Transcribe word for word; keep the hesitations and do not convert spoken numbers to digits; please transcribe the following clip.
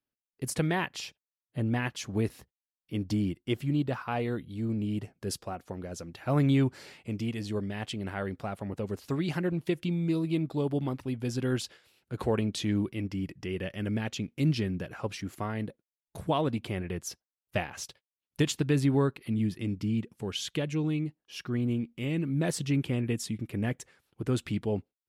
It's to match and match with Indeed. If you need to hire, you need this platform, guys. I'm telling you, Indeed is your matching and hiring platform with over three hundred fifty million global monthly visitors, according to Indeed data, and a matching engine that helps you find quality candidates fast. Ditch the busy work and use Indeed for scheduling, screening, and messaging candidates so you can connect with those people